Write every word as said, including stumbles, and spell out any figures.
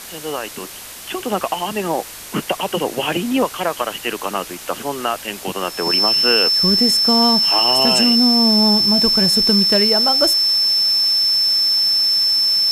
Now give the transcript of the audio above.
せんど台と、ちょっとなんか雨が降った後の割にはカラカラしてるかなといった、そんな天候となっております。そうですか。スタジオの窓から外見たら山が